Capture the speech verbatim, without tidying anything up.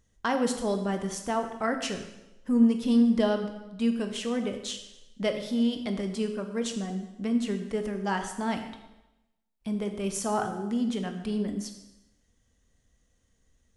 I was told by the stout archer, whom the king dubbed Duke of Shoreditch, that he and the Duke of Richmond ventured thither last night, and that they saw a legion of demons.